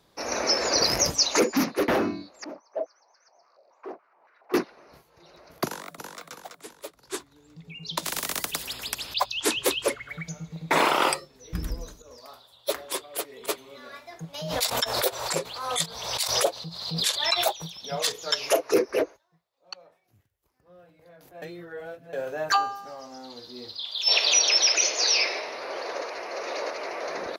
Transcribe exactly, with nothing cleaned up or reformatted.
You're right there. That's what's going on with you.